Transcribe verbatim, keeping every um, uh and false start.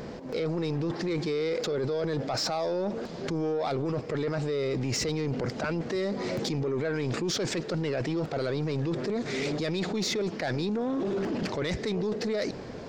Es una industria que, sobre todo en el pasado, tuvo algunos problemas de diseño importantes que involucraron incluso efectos negativos para la misma industria, y a mi juicio el camino con esta industria